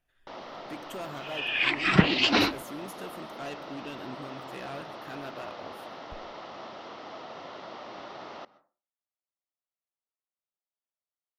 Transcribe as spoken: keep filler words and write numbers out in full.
Victor Harald Bruce wuchs als jüngster von drei Brüdern in Montreal, Kanada auf.